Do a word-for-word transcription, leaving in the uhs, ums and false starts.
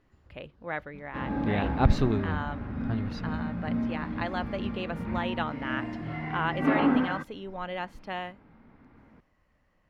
okay, wherever you're at. Right? Yeah, absolutely. Um, one hundred percent. Uh, but yeah, I love that you gave us light on that. Uh, is there anything else that you wanted us to